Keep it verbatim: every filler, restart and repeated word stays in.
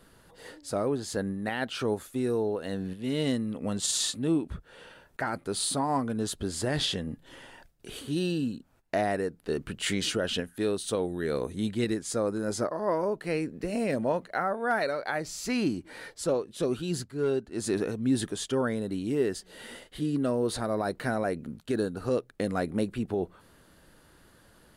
So it was just a natural feel. And then when Snoop got the song in his possession, he added the Patrice Rushen "Feels So Real." You get it? So then I said, oh, okay, damn, okay, all right, I see. So so he's good as a music historian that he is. He knows how to like kind of like get a hook and like make people